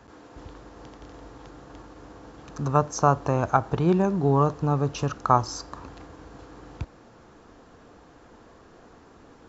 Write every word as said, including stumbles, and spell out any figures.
двадцатое апреля город новочеркасск.